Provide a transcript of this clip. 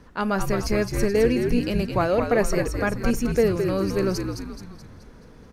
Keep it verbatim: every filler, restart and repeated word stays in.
a MasterChef Celebrity en Ecuador para ser partícipe de uno de los